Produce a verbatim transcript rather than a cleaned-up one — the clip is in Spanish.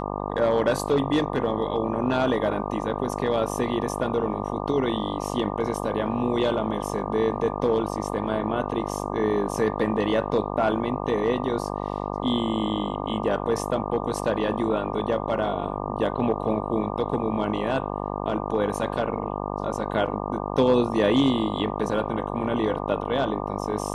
ahora estoy bien, pero a uno nada le garantiza pues que va a seguir estándolo en un futuro y siempre se estaría muy a la merced de, de todo el sistema de Matrix, eh, se dependería totalmente de ellos y, y ya pues tampoco estaría ayudando ya para, ya como conjunto, como humanidad, al poder sacar, a sacar todos de ahí y empezar a tener como una libertad real. Entonces